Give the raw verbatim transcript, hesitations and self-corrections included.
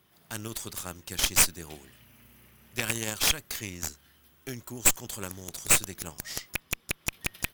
un autre drame caché se déroule. Derrière chaque crise, une course contre la montre se déclenche.